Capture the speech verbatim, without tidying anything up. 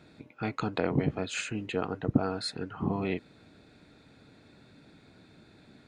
Make eye contact with a stranger on the bus and hold it.